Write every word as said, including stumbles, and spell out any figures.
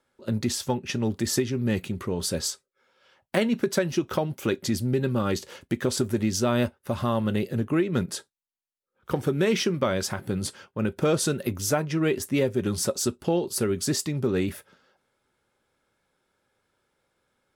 and dysfunctional decision-making process. Any potential conflict is minimised because of the desire for harmony and agreement. Confirmation bias happens when a person exaggerates the evidence that supports their existing belief